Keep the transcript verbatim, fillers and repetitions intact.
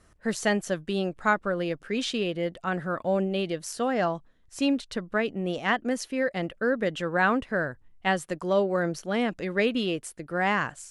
Her sense of being properly appreciated on her own native soil seemed to brighten the atmosphere and herbage around her, as the glowworm's lamp irradiates the grass.